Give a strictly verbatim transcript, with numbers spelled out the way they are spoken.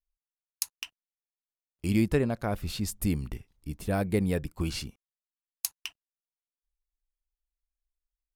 Irio itari na kabici steamed itirangenia thikũ ici.